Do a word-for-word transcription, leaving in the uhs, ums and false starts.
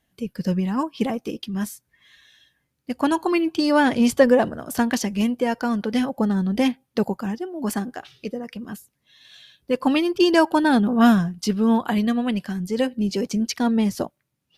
ティック扉を開いていきます。で、このコミュニティはインスタグラムの参加者限定アカウントで行うので、どこからでもご参加いただけます。で、コミュニティで行うのは自分をありのままに感じるにじゅういちにちかん瞑想。